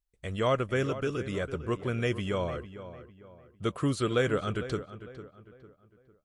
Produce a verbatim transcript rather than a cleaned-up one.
and yard availability at the Brooklyn Navy Yard. The cruiser later undertook